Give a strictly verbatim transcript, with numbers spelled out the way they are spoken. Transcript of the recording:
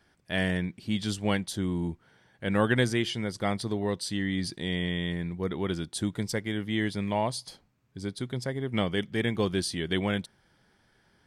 and he just went to an organization that's gone to the World Series in what what is it, two consecutive years and lost? Is it two consecutive? No, they they didn't go this year. They went into